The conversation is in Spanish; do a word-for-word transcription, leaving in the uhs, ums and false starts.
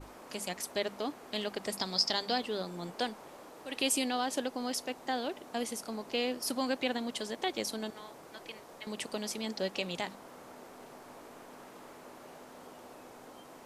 que sea experto en lo que te está mostrando ayuda un montón. Porque si uno va solo como espectador, a veces como que supongo que pierde muchos detalles, uno no, no tiene mucho conocimiento de qué mirar.